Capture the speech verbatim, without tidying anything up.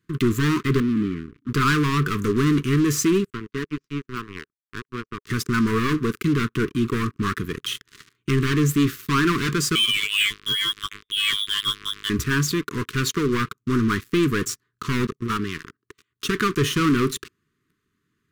Devant et Dominion, Dialogue of the Wind and the Sea from Debussy Vermeer, Orchestra Moreau with conductor Igor Markovich. And that is the final episode. Fantastic orchestral work, one of my favorites, called La Mer. Check out the show notes